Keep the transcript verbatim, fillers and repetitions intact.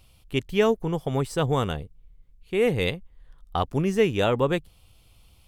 কেতিয়াও কোনো সমস্যা হোৱা নাই, সেয়েহে আপুনি যে ইয়াৰ বাবে